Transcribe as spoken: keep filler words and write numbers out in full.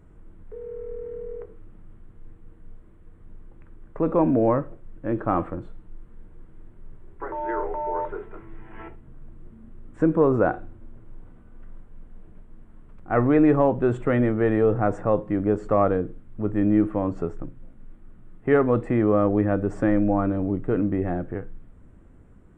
Click on More and Conference. Press zero for assistance. Simple as that. I really hope this training video has helped you get started with your new phone system. Here at Motiva, we had the same one and we couldn't be happier.